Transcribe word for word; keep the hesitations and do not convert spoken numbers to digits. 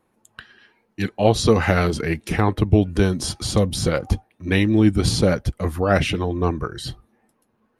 It also has a countable dense subset, namely the set of rational numbers.